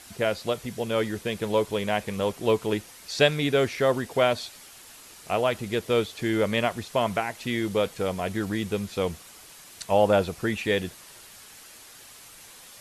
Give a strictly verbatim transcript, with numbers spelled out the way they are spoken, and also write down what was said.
podcast. Let people know you're thinking locally and acting lo- locally. Send me those show requests. I like to get those too. I may not respond back to you, but um, I do read them, so all that is appreciated.